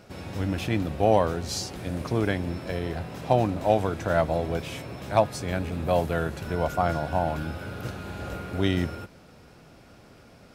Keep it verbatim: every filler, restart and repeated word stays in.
We machine the bores, including a hone over travel, which helps the engine builder to do a final hone. We